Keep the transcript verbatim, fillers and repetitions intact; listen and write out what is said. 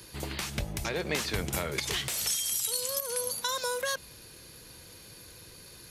I don't mean to impose.